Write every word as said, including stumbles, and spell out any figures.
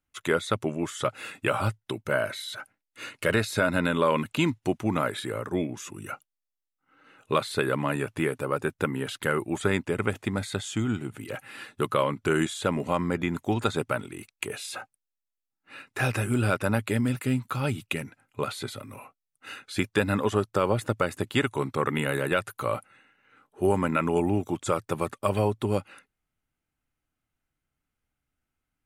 valkeassa puvussa ja hattu päässä. Kädessään hänellä on kimppupunaisia ruusuja. Lasse ja Maija tietävät, että mies käy usein tervehtimässä Sylviä, joka on töissä Muhammedin kultasepän liikkeessä. Täältä ylhäältä näkee melkein kaiken, Lasse sanoo. Sitten hän osoittaa vastapäistä kirkontornia ja jatkaa. Huomenna nuo luukut saattavat avautua